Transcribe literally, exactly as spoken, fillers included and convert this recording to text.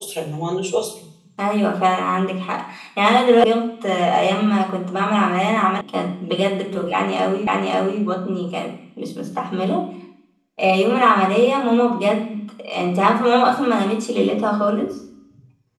أسرة، إن هو ما عندوش أسرة. أيوه فعلًا عندِك حق، يعني أنا دلوقتي قُمت أيام ما كنت باعمل عملية أنا عملت كانت بجد بتوجعني أوي، بتوجعني أوي، بطني كانت مش مستحملة، آآ يوم العملية ماما بجد أنتِ عارفة ماما أصلًا ما نامتش ليلتها خالص.